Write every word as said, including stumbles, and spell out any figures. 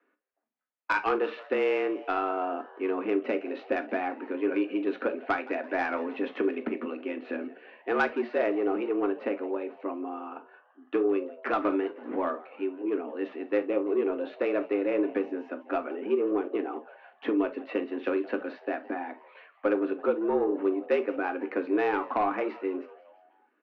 I understand, uh, you know, him taking a step back because, you know, he, he just couldn't fight that battle. It was just too many people against him. And like he said, you know, he didn't want to take away from uh, doing government work. He, you know, it's, it, they, they, you know, the state up there, they're in the business of governing. He didn't want, you know, too much attention, so he took a step back. But it was a good move when you think about it, because now Carl Hastings